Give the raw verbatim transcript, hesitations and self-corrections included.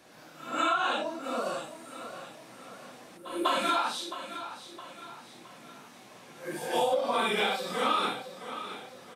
Oh my gosh, it's gone.